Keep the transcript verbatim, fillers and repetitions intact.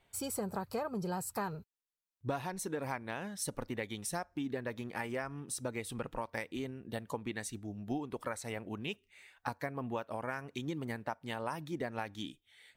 Si Sentracare menjelaskan. Bahan sederhana seperti daging sapi dan daging ayam sebagai sumber protein dan kombinasi bumbu untuk rasa yang unik akan membuat orang ingin menyantapnya lagi dan lagi.